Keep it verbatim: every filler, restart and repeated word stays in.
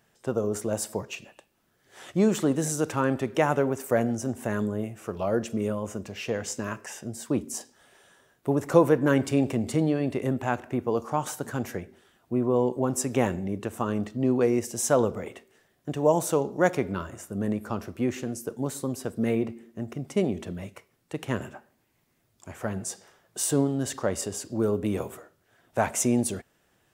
to those less fortunate. Usually this is a time to gather with friends and family for large meals and to share snacks and sweets. But with COVID nineteen continuing to impact people across the country, we will once again need to find new ways to celebrate and to also recognize the many contributions that Muslims have made and continue to make to Canada. My friends, soon this crisis will be over. Vaccines are